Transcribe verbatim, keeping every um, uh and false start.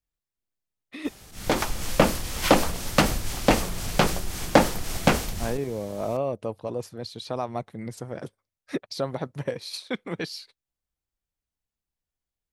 ايوه اه، طب خلاص ماشي، مش هلعب معاك في النسا فعلا. عشان ما بحبهاش. ماشي.